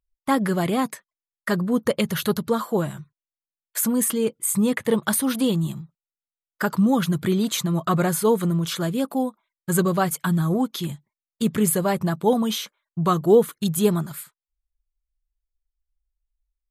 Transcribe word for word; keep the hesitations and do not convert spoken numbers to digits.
Так говорят, как будто это что-то плохое. В смысле, с некоторым осуждением. Как можно приличному образованному человеку забывать о науке и призывать на помощь богов и демонов?